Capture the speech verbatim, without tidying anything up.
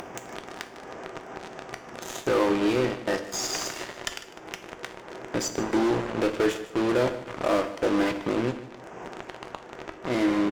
So yeah, that's that's the boot, the first boot up of the Mac Mini, and